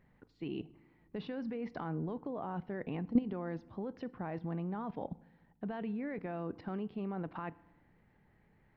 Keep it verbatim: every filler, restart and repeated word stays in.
C. The show's based on local author Anthony Doerr's Pulitzer Prize-winning novel. About a year ago, Tony came on the podcast.